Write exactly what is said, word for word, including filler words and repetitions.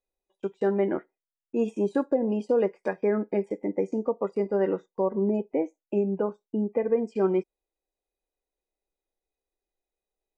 construcción menor. Y sin su permiso le extrajeron el setenta y cinco por ciento de los cornetes en dos intervenciones.